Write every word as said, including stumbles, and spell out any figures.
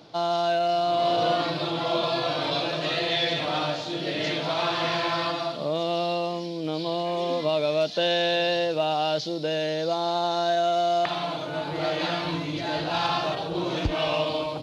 ओम नमो भगवते वासुदेवाय।